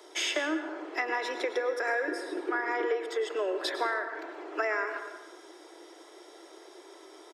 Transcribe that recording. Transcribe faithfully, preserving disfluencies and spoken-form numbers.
En hij ziet er dood uit, maar hij leeft dus nog. Zeg maar, nou ja...